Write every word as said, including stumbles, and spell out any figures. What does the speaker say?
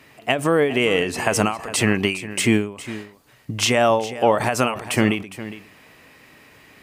Whatever it is has an opportunity to gel or has an opportunity to